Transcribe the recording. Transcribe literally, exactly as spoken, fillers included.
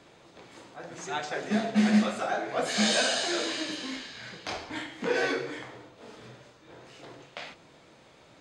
عشان دي وسع وسع